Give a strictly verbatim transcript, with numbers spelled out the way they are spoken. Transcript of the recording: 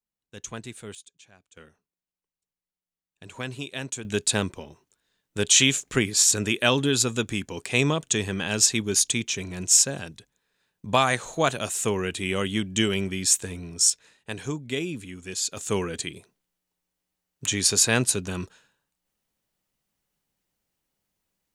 The twenty-first chapter. And when he entered the temple, the chief priests and the elders of the people came up to him as he was teaching, and said, By what authority are you doing these things, and who gave you this authority? Jesus answered them,